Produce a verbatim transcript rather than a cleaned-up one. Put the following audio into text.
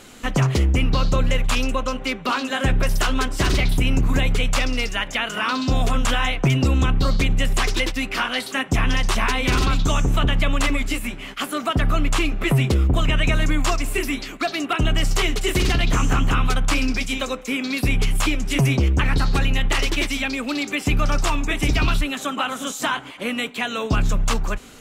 তিন বদলের কিংবদন্তি বাংলা র্যাপে সালমান শাহ এক সিন ঘুরাইছে যেমনে রাজা রামমোহন রায় বিন্দু মাত্র বিদ্বেষ থাকলে তুই খারাইস না জানা যায় আমার গডফাদার যেমন এমি জিজি হাসল বাজা call me king busy Kolkata গেলে বি রবি সিজি র্যাপিং বাংলাদেশ স্টিল জিজি তারে ঘাম থাম থাম আর তিন বিজি তগো থিম মিউজিক স্কিম জিজি আগাটা পালি না ডাইরেক্ট কেজি আমি হুনি বেশি কথা কম বেশি জামা সিংহাসন বারোশো সাত এনে খেলো আর সব দুঃখ